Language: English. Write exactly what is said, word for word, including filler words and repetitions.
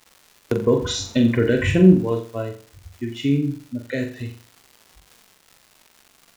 The book's introduction was by Eugene McCarthy.